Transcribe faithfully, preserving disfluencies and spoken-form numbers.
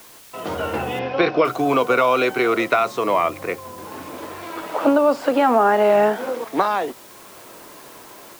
Per qualcuno, però, le priorità sono altre. Quando posso chiamare? Mai.